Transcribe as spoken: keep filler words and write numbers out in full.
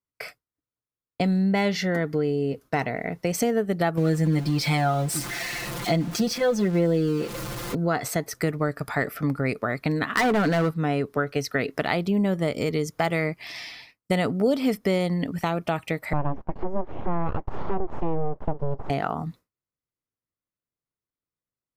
immeasurably better. They say that the devil is in the details, and details are really what sets good work apart from great work. And I don't know if my work is great, but I do know that it is better than it would have been without Doctor Curtis because of her attention to detail.